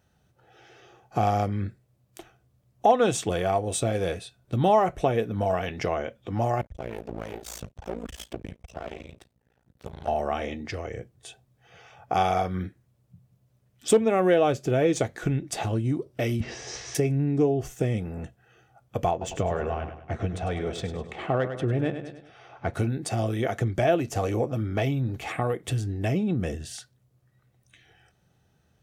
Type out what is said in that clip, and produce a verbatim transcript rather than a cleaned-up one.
Um, honestly, I will say this. The more I play it, the more I enjoy it. The more I play it the way it's supposed to be played, the more I enjoy it. Um, something I realised today is I couldn't tell you a single thing about the storyline. I couldn't tell you a single character in it. I couldn't tell you, I can barely tell you what the main character's name is.